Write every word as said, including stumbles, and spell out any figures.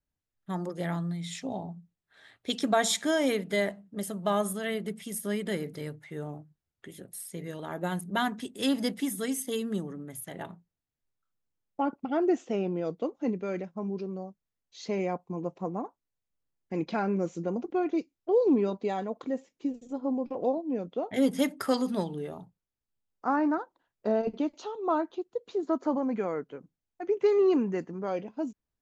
Hamburger anlayışı o. Peki başka evde mesela bazıları evde pizzayı da evde yapıyor. Güzel seviyorlar. Ben ben pi- evde pizzayı sevmiyorum mesela. Bak ben de sevmiyordum. Hani böyle hamurunu şey yapmalı falan. Hani kendin hazırlamalı. Böyle olmuyordu yani. O klasik pizza hamuru olmuyordu. Evet, hep kalın oluyor. Aynen. Ee, geçen markette pizza tavanı gördüm. Ha, bir deneyeyim dedim böyle.